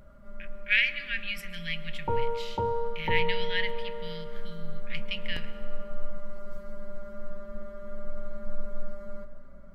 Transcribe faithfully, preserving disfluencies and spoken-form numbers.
I know I'm using the language of witch, and I know a lot of people who I think of